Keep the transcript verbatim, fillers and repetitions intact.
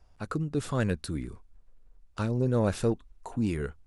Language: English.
I couldn't define it to you. I only know I felt queer.